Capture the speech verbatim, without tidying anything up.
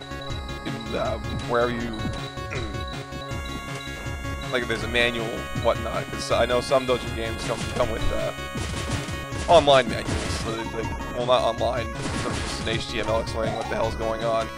in, uh, wherever you, like if there's a manual, whatnot. Because I know some dojo games come come with uh, online manuals. So they, they, well, not online, but just an H T M L explaining what the hell's going on.